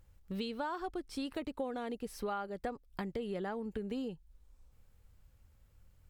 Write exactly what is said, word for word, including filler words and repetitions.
వివాహపు చీకటి కోణానికి స్వాగతం అంటే ఎలా ఉంటుంది?